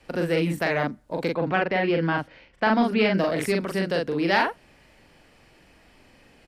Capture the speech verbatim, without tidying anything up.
de Instagram o que comparte a alguien más, estamos viendo el cien por ciento de tu vida,